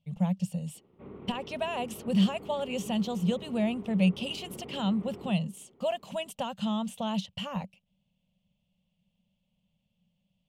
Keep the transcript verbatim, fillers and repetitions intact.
practices. Pack your bags with high-quality essentials you'll be wearing for vacations to come with Quince. Go to quince dot com slash pack